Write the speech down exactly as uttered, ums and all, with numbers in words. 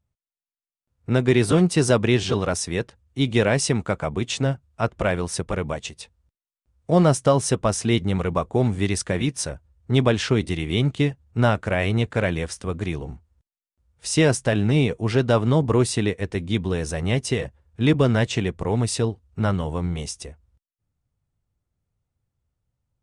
На горизонте забрезжил рассвет, и Герасим, как обычно, отправился порыбачить. Он остался последним рыбаком в Вересковице, небольшой деревеньке на окраине королевства Грилум. Все остальные уже давно бросили это гиблое занятие, либо начали промысел на новом месте.